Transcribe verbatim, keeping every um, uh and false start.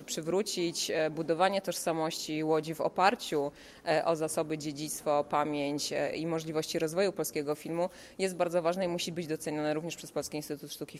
Przywrócić budowanie tożsamości Łodzi w oparciu o zasoby, dziedzictwo, pamięć i możliwości rozwoju polskiego filmu jest bardzo ważne i musi być docenione również przez Polski Instytut Sztuki Filmowej.